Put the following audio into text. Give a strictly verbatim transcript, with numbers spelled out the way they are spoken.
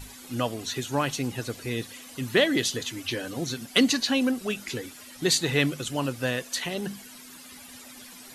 novels. His writing has appeared in various literary journals and Entertainment Weekly listed him as one of their ten